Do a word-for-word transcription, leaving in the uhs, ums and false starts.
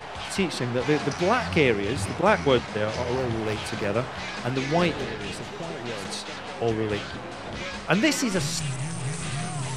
Teaching that the, the black areas, the black words there, are all relate together, and the white areas, the white words, all relate. And this is a